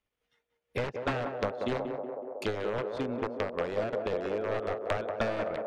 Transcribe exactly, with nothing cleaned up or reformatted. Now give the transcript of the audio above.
Esta actuación quedó sin desarrollar debido a la falta de recursos.